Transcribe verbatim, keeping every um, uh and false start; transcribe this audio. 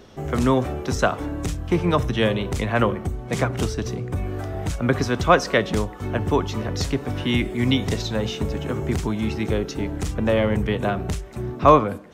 from north to south, kicking off the journey in Hanoi, the capital city. And because of a tight schedule, unfortunately I had to skip a few unique destinations which other people usually go to when they are in Vietnam. However,